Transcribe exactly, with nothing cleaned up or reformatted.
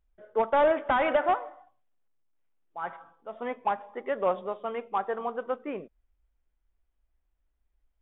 টোটালটাই দেখো পাঁচ দশমিক পাঁচ থেকে দশ দশমিক পাঁচের মধ্যে তো তিন